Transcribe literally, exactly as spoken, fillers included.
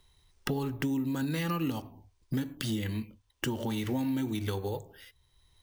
Pol dul maneno lok me pyem tuko i rom me wi lobo.